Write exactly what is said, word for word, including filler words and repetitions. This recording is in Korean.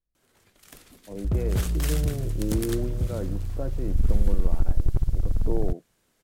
어, 이게 시즌 오인가 육까지 있던 걸로 알아요. 이것도